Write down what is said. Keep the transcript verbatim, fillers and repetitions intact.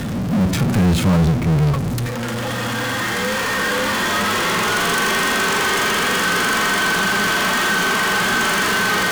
I took that as far as it can go.